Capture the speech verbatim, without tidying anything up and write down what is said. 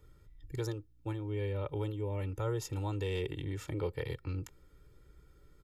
Because in when we uh, when you are in Paris in one day, you think, okay, I'm